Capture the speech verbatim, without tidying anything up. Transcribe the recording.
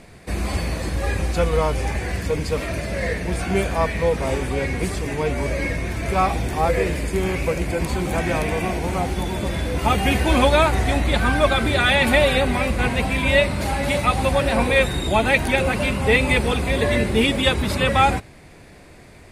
चल रहा संसद, उसमें आप लोग आए हुए हैं, नहीं सुनवाई हो रही, क्या आगे इससे बड़ी जनसंख्या में आंदोलन होगा आप लोगों को? हाँ बिल्कुल होगा, क्योंकि हम लोग अभी आए हैं ये मांग करने के लिए कि आप लोगों ने हमें वादा किया था कि देंगे बोल के, लेकिन नहीं दिया पिछले बार।